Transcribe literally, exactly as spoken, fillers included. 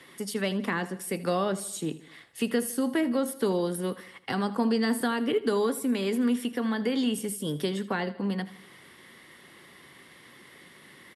Se tiver em casa que você goste, fica super gostoso. É uma combinação agridoce mesmo e fica uma delícia, assim. Queijo coalho combina